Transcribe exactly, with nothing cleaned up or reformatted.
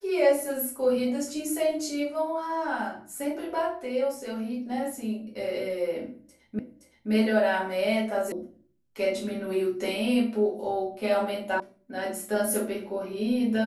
que essas corridas te incentivam a sempre bater o seu ritmo, né? Assim, é, melhorar a meta, às vezes quer diminuir o tempo ou quer aumentar na distância percorrida.